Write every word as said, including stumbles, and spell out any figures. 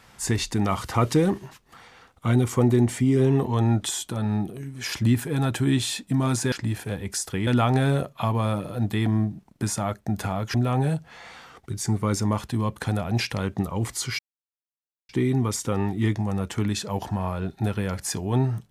Sechste Nacht hatte, eine von den vielen, und dann schlief er natürlich immer sehr, schlief er extrem lange, aber an dem besagten Tag schon lange, beziehungsweise machte überhaupt keine Anstalten aufzustehen, was dann irgendwann natürlich auch mal eine Reaktion